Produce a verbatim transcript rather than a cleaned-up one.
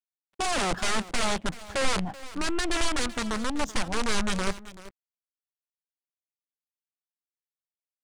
เพื่อนของเขาไปกับเพื่อนอ่ะมันไม่ได้ว่ายน้ำเป็นมันไม่มีสระว่ายน้ำเลยนะ